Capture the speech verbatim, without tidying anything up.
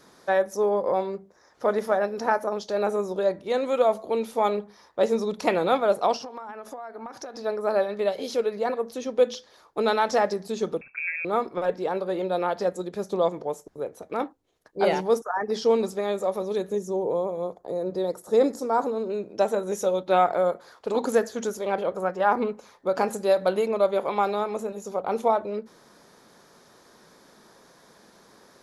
halt so ähm, vor die veränderten Tatsachen stellen, dass er so reagieren würde aufgrund von, weil ich ihn so gut kenne, ne? Weil das auch schon mal eine vorher gemacht hat, die dann gesagt hat, entweder ich oder die andere Psycho-Bitch und dann hat er halt die Psycho-Bitch, ne? Weil die andere ihm dann halt, halt so die Pistole auf den Brust gesetzt hat, ne? Also Ja. ich wusste eigentlich schon, deswegen habe ich es auch versucht, jetzt nicht so äh, in dem Extrem zu machen und dass er sich so da äh, unter Druck gesetzt fühlt. Deswegen habe ich auch gesagt, ja, hm, kannst du dir überlegen oder wie auch immer, ne? Muss ja nicht sofort antworten.